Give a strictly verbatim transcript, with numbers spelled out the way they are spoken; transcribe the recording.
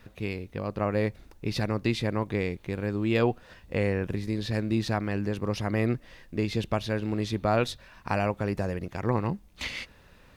que, que vau traure eixa notícia, no? que, que reduïeu el risc d'incendis amb el desbrossament d'eixes parcel·les municipals a la localitat de Benicarló, no?